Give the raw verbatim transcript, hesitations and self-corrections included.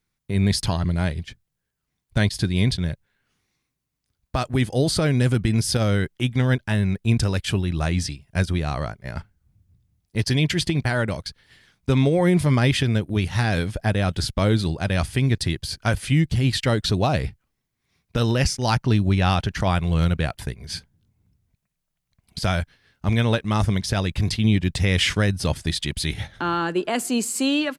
in this time and age, thanks to the internet. But we've also never been so ignorant and intellectually lazy as we are right now. It's an interesting paradox. The more information that we have at our disposal, at our fingertips, a few keystrokes away, the less likely we are to try and learn about things. So I'm going to let Martha McSally continue to tear shreds off this gypsy. Uh, the S E C, of